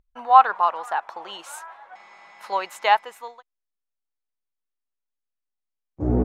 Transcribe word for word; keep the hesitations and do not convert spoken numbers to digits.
water bottles at police. Floyd's death is the